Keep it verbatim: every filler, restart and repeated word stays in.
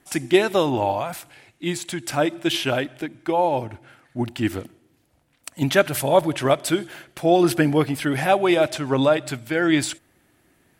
Together life is to take the shape that God would give it. In chapter five, which we're up to, Paul has been working through how we are to relate to various